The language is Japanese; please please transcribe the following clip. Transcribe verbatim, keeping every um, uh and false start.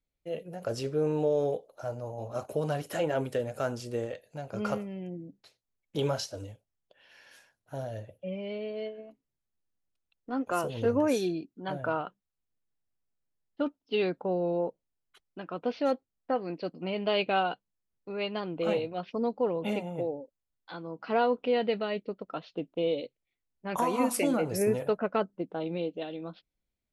で、なんか自分も、あの、あ、こうなりたいな、みたいな感じで、なんうか買ん。いましたね。はい。ええ、なんかそうすなんです。ごい、なんはい。か、しょっちゅうこう、なんか私は多分ちょっと年代が上なんで、はい。まあその頃ええ、結構、あの、カラオケ屋でバイトとかしてて、なんか有ああ、そう線でずなんですね。ーっとかかってたイメージあります。